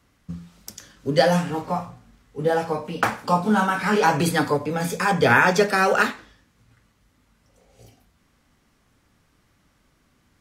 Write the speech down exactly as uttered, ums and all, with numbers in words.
Udahlah rokok, udahlah kopi. Kau pun lama kali habisnya kopi, masih ada aja kau ah.